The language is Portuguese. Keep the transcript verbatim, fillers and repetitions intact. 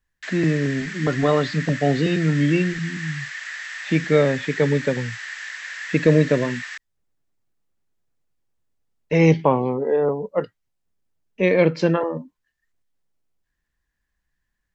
que umas moelas assim com pãozinho, um milhinho, fica, fica muito bem. Fica muito bem. É pá, é, ar- é artesanal.